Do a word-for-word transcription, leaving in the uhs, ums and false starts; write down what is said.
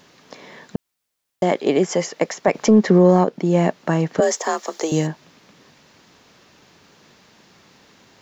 that it is expecting to roll out the app by first half of the year.